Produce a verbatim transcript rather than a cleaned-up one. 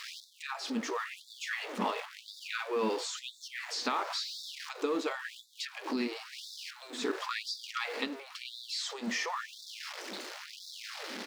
vast majority of the trading volume. I will swing trade stocks, but those are typically looser plays. I N V D swing short.